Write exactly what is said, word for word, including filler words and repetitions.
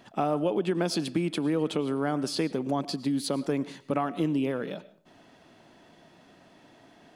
Uh, what would your message be to realtors around the state that want to do something but aren't in the area?